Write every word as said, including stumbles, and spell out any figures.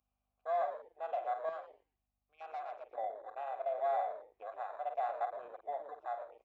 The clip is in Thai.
ก็นั่นแหละครับก็ไม่งั้นเราอาจจะบอกหัวหน้าก็ได้ว่าเดี๋ยวหามาตรการรับมือกับพวกลูกค้าแบบนี้